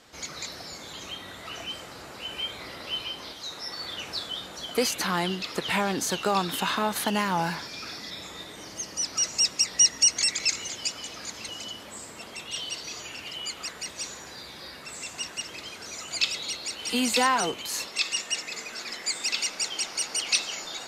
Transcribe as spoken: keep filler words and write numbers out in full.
This time, the parents are gone for half an hour. He's out.